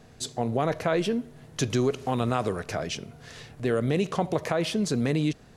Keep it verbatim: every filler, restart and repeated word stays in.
on one occasion to do it on another occasion. There are many complications and many issues